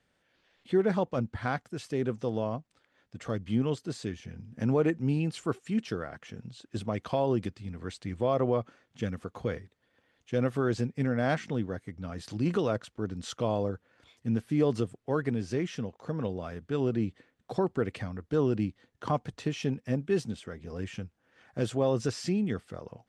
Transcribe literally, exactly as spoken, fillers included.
Here to help unpack the state of the law, the tribunal's decision, and what it means for future actions is my colleague at the University of Ottawa, Jennifer Quaid. Jennifer is an internationally recognized legal expert and scholar in the fields of organizational criminal liability, corporate accountability, competition, and business regulation, as well as a senior fellow